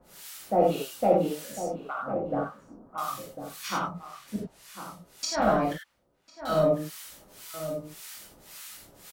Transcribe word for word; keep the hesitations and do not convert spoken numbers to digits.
带给带给启发的这样子啊，这样好好，接下来，嗯嗯，